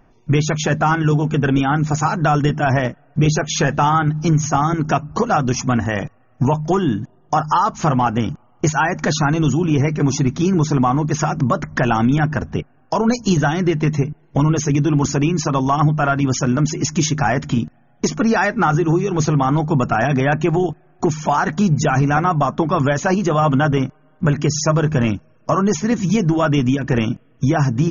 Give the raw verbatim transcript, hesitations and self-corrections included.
बेशक शैतान लोगों के दरमियान फसाद डाल देता है। बेशक शैतान इंसान का खुला दुश्मन है। वकुल, और आप फरमा दें, इस आयत का शान नुज़ूल यह है कि मुशरिकीन मुसलमानों के साथ बद कलामियां करते और उन्हें ईज़ाएं देते थे। उन्होंने सय्यदुल मुरसलीन सल्लल्लाहु अलैहि वसल्लम से इसकी शिकायत की। इस पर यह आयत नाजिल हुई और मुसलमानों को बताया गया कि वो कुफ्फार की जाहिलाना बातों का वैसा ही जवाब न दें, बल्कि सब्र करें और उन्हें सिर्फ ये दुआ दे दिया करें, यहदी